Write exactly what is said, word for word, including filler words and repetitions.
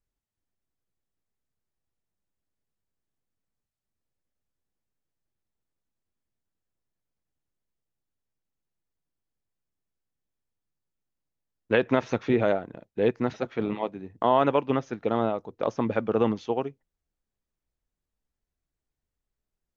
لقيت نفسك فيها يعني، لقيت نفسك في المواد دي. اه انا برضو نفس الكلام، انا كنت اصلا بحب الرياضه من صغري.